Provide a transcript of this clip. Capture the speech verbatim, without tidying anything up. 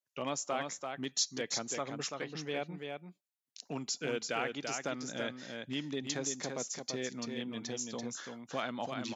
Donnerstag, Donnerstag mit, mit der Kanzlerin, der Kanzlerin besprechen werden. werden. Und, äh, und da, äh, geht, da es dann, geht es dann äh, neben den neben Testkapazitäten und neben den Testungen vor allem auch um die